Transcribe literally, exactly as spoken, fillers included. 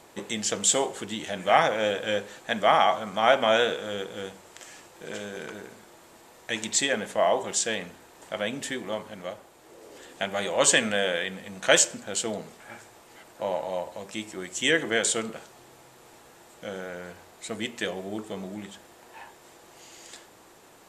end som så, fordi han var, øh, han var meget, meget øh, øh, agiterende for afholdssagen. Der var ingen tvivl om, han var. Han var jo også en, en, en kristen person, og, og, og gik jo i kirke hver søndag, øh, så vidt det overhovedet var muligt.